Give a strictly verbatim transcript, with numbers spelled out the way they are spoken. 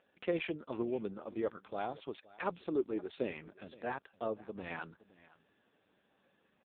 The education of the woman of the upper class was absolutely the same as that of the man.